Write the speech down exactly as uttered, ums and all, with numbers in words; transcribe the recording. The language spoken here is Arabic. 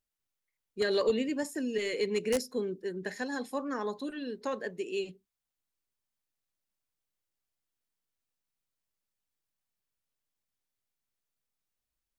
يلا قولي لي بس ال- النجريسكو ندخلها الفرن على طول تقعد قد ايه؟